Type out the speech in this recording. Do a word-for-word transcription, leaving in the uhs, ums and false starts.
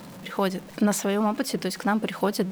приходят на своем опыте, то есть к нам приходят